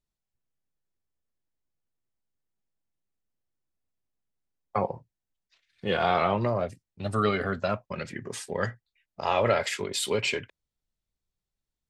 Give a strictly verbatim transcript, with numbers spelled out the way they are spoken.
Oh, yeah, I don't know. I've never really heard that point of view before. I would actually switch it.